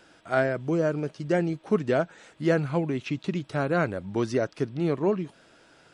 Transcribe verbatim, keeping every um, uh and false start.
ئایا بۆ یارمەتیدانی کوردە یان هەوڵێکی تری تارانە بۆ زیادکردنی ڕۆڵی